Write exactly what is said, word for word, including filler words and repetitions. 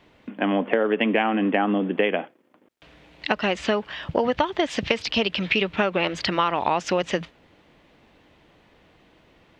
and we'll tear everything down and download the data. Okay, so, well, with all the sophisticated computer programs to model all sorts of